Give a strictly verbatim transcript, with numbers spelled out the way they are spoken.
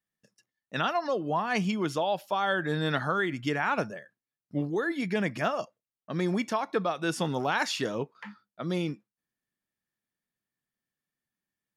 And I don't know why he was all fired and in a hurry to get out of there. Well, where are you going to go? I mean, we talked about this on the last show. I mean,